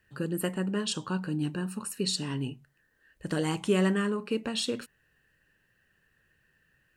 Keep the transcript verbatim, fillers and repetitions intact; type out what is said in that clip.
A környezetedben sokkal könnyebben fogsz viselni. Tehát a lelki ellenálló képesség